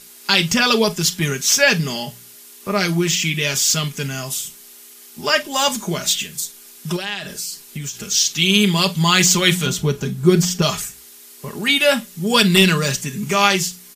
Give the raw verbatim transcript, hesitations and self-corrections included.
I'd tell her what the spirit said and all, but I wish she'd ask something else. Like love questions. Gladys used to steam up my surface with the good stuff, but Rita wasn't interested in guys.